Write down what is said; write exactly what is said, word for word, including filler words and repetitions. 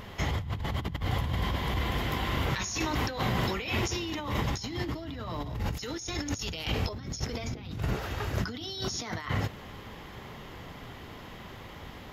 足元オレンジ色じゅうごりょう、乗車口でお待ちください。グリーン車は